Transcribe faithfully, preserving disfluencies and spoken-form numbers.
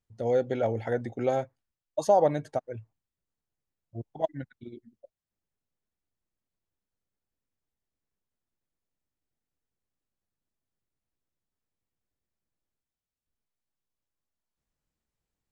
التوابل او الحاجات دي كلها صعبه ان انت تعملها. وطبعا من ال...